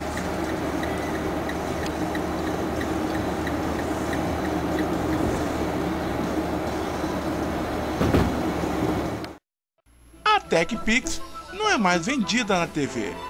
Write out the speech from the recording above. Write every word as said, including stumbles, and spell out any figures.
A TechPix não é mais vendida na T V.